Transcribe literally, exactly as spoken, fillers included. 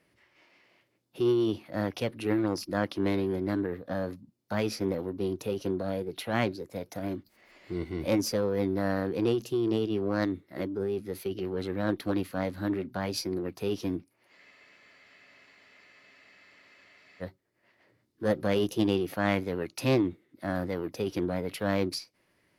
He uh, kept journals documenting the number of bison that were being taken by the tribes at that time. Mm-hmm. And so in uh, in eighteen eighty-one, I believe the figure was around twenty-five hundred bison were taken. But by eighteen eighty-five, there were ten uh, that were taken by the tribes.